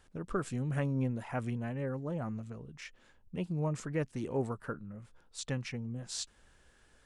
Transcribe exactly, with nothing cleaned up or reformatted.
Their perfume, hanging in the heavy night air, lay on the village, making one forget the over-curtain of stenching mist.